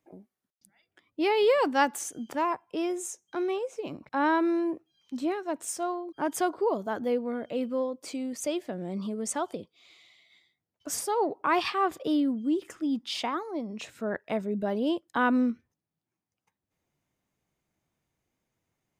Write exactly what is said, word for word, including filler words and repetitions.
Yeah, yeah, that's that is amazing. Um yeah, that's so that's so cool that they were able to save him and he was healthy. So, I have a weekly challenge for everybody. Um